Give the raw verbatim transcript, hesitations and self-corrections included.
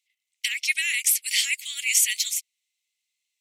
Pack your bags with high-quality essentials.